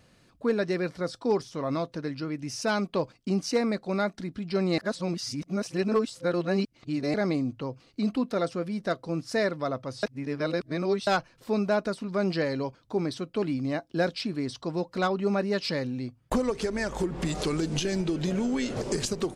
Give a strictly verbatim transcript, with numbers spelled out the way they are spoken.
quella di aver trascorso la notte del giovedì santo insieme con altri prigionieri il veramente in tutta la sua vita conserva la passione di verità fondata sul Vangelo, come sottolinea l'arcivescovo Claudio Maria Celli. Quello che a me ha colpito leggendo di lui è stato